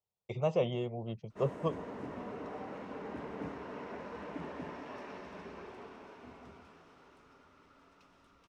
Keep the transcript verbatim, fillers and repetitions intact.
देखना चाहिए ये मूवी फिर तो।